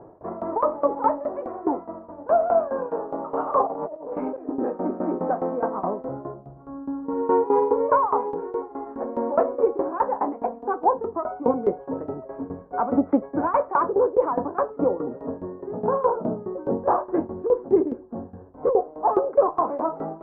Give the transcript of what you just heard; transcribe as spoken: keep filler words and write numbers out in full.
Aber du kriegst drei Tage nur die halbe Ration. Das ist zu viel. Du Ungeheuer.